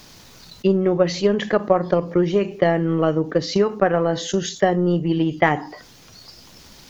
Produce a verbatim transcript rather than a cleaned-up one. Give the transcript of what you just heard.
Innovacions que aporta el projecte en l'educació per a la sostenibilitat.